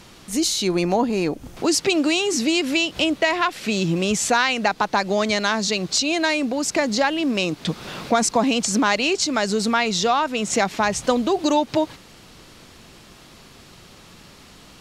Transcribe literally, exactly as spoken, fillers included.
Desistiu e morreu. Os pinguins vivem em terra firme e saem da Patagônia na Argentina em busca de alimento. Com as correntes marítimas, os mais jovens se afastam do grupo